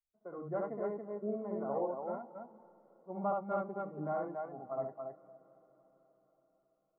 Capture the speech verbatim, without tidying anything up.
pero ya que ves una y la otra, son bastante similares como para, para